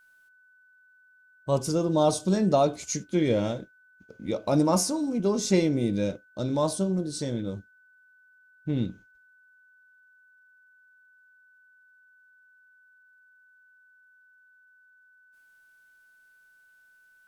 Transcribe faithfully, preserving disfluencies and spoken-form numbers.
Hatırladım, Marsupilami daha küçüktü ya. Ya animasyon muydu o, şey miydi? Animasyon muydu, şey miydi o? Hmm.